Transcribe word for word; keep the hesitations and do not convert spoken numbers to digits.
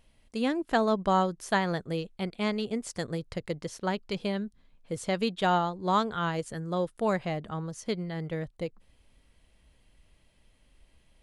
The young fellow bowed silently, and Annie instantly took a dislike to him, his heavy jaw, long eyes, and low forehead almost hidden under a thick